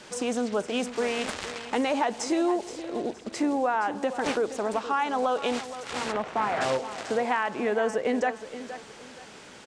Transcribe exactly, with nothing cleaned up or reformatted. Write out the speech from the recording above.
seasons with these breeds, and they had two two uh, different groups. There was a high and a low index terminal fire. So they had, you know, those index.